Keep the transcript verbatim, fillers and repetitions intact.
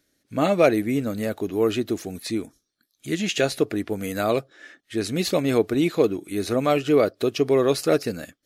Má vari víno nejakú dôležitú funkciu? Ježiš často pripomínal, že zmyslom jeho príchodu je zhromažďovať to, čo bolo roztratené.